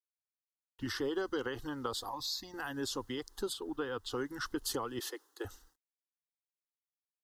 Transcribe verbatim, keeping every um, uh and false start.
Die Shader berechnen das Aussehen eines Objektes oder erzeugen Spezialeffekte.